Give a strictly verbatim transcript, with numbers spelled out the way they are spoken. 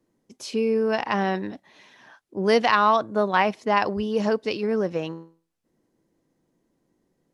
to um, live out the life that we hope that you're living.